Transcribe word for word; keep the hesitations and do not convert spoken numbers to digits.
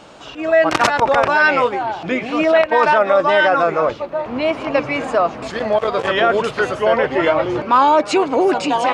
Milena Radovanović. Milena Radovanović. Nisi napisao. Svi moraju da se povučete sa skloniti. Ma hoću Vučića